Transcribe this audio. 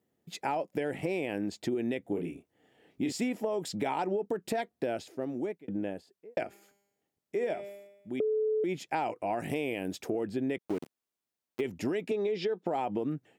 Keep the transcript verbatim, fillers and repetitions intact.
out their hands to iniquity. You see, folks, God will protect us from wickedness if, if we reach out our hands towards iniquity. If drinking is your problem,